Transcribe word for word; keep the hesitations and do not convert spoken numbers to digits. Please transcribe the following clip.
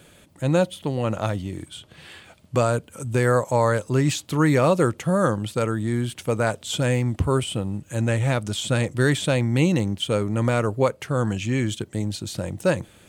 And that's the one I use. But there are at least three other terms that are used for that same person, and they have the same, very same meaning. So no matter what term is used, it means the same thing.